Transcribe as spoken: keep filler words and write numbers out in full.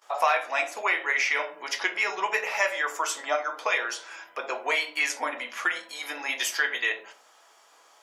A five length to weight ratio, which could be a little bit heavier for some younger players, but the weight is going to be pretty evenly distributed.